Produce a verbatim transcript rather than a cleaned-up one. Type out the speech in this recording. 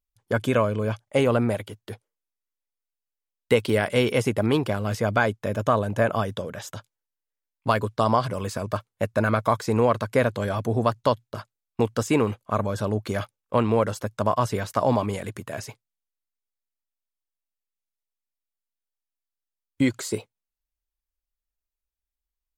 ja kiroiluja ei ole merkitty. Tekijä ei esitä minkäänlaisia väitteitä tallenteen aitoudesta. Vaikuttaa mahdolliselta, että nämä kaksi nuorta kertojaa puhuvat totta, mutta sinun, arvoisa lukija, on muodostettava asiasta oma mielipiteesi. yksi.